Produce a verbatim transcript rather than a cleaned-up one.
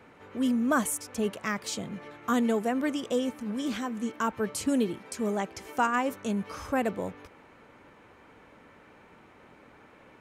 We must take action. On November the eighth, we have the opportunity to elect five incredible